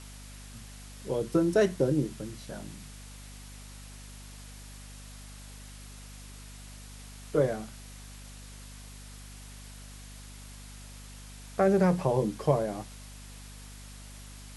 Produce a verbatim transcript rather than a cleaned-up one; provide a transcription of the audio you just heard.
我正在等你分享。对啊，但是他跑很快啊。